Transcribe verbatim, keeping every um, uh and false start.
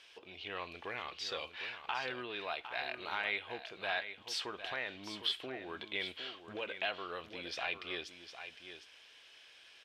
here on the ground. So I really like that, and I hope that that sort of plan moves forward in whatever of these ideas